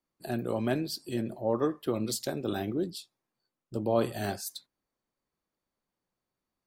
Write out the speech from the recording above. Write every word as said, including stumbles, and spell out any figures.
and omens in order to understand the language? The boy asked.